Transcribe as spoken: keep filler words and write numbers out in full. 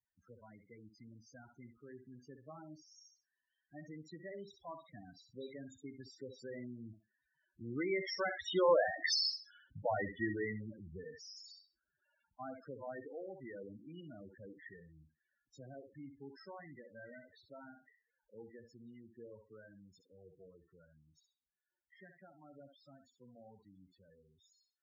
provide dating and self-improvement advice. And in today's podcast, we're going to be discussing Reattract Your Ex by doing this. I provide audio and email coaching to help people try and get their ex back or get a new girlfriend or boyfriend. Check out my website for more details.